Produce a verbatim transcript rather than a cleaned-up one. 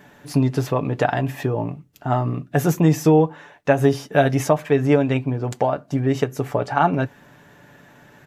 funktioniert das überhaupt mit der Einführung? Ähm, es ist nicht so, dass ich äh, die Software sehe und denke mir so, boah, die will ich jetzt sofort haben.